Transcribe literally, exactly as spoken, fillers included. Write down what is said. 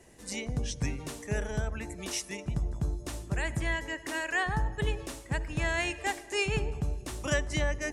Надежды, кораблик мечты. Бродяга, кораблик, как я и как ты. Бродяга.